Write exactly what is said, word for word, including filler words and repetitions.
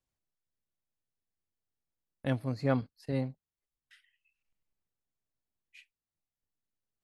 En función, sí.